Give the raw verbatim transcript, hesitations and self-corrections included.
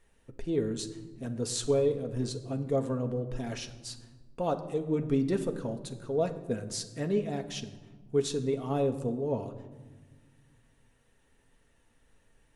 appears and the sway of his ungovernable passions. But it would be difficult to collect thence any action which in the eye of the law